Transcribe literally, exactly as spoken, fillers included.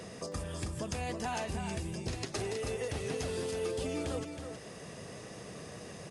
for better living.